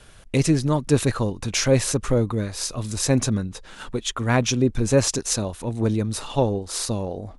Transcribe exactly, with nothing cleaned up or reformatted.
It is not difficult to trace the progress of the sentiment which gradually possessed itself of William's whole soul.